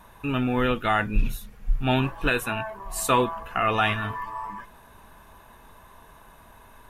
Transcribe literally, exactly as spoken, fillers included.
Memorial Gardens, Mount Pleasant, South Carolina.